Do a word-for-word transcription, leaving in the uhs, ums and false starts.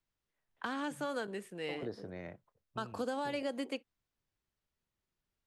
ああ、そうなんですそうでね。すね。うまあ、こん。だわりが出て